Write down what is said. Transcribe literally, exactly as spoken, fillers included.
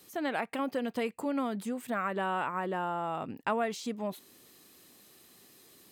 سنة الأكاونت إنه تيكونوا ضيوفنا على على أول شي بون